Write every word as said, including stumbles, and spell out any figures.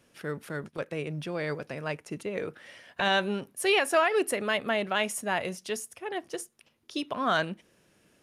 for for what they enjoy or what they like to do. Um, so yeah, so I would say my my advice to that is just kind of just keep on.